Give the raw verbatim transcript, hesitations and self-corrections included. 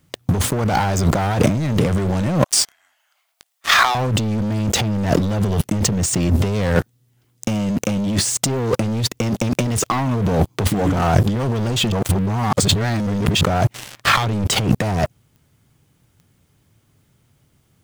before the eyes of God and everyone else, how do you maintain that level of intimacy there? And and you still and you and, and, and it's honorable before God. Your relationship with God, your God. How do you take that